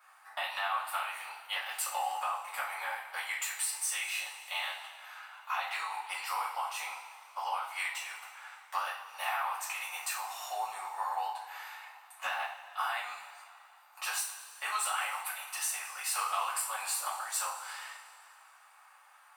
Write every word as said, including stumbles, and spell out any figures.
And now it's not even, yeah, it's all about becoming a, a YouTube sensation. And I do enjoy watching a lot of YouTube, but now it's getting into a whole new world that I'm just, it was eye-opening to say the least. So I'll explain the summary. So